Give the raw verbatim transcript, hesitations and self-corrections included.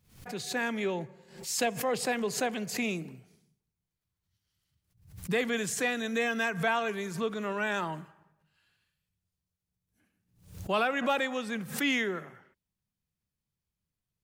To Samuel, First Samuel seventeen. David is standing there in that valley and he's looking around. While everybody was in fear,